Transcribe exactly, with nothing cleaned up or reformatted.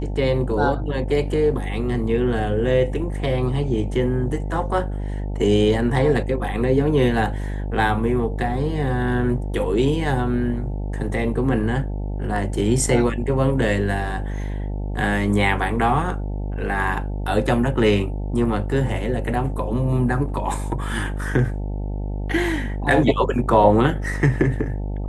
cái trend của Vâng. cái cái bạn hình như là Lê Tấn Khang hay gì trên TikTok á, thì anh thấy là cái bạn đó giống như là làm nguyên một cái ờ, chuỗi um, content của mình á, là chỉ xoay Vâng. quanh cái vấn đề là à, nhà bạn đó là ở trong đất liền, nhưng mà cứ hễ là cái đám cồn đám cồn đám Ồ. giỗ bên cồn á